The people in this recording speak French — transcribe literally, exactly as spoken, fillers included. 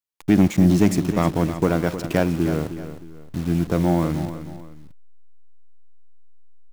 Oui, donc tu me disais que c'était par rapport du coup à la verticale de, de notamment euh,